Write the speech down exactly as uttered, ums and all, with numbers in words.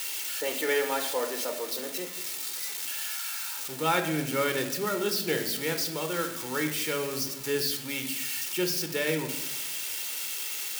Thank you very much for this opportunity. I'm glad you enjoyed it. To our listeners, we have some other great shows this week. Just today,